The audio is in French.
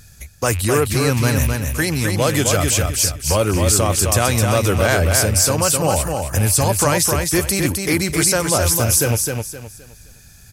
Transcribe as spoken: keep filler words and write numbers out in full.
Like European, European linen, linen, premium, premium luggage, luggage options, options, buttery, buttery soft, soft Italian, Italian leather bags, bags and so much more. more. And it's all and priced at fifty to eighty percent less than similar.